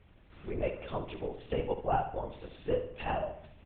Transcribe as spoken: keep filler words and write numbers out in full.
We make comfortable, stable platforms to sit, paddle,